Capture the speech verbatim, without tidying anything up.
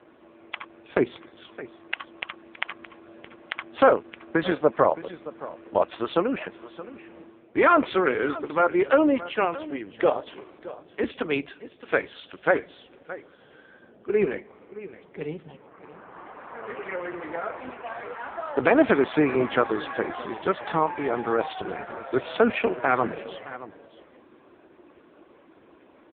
Faceless. Faceless. So, this is the problem. What's the solution? The answer is that about the only chance we've got is to meet face to face. Good evening. Good evening. Good evening. The benefit of seeing each other's faces just can't be underestimated. We're social animals.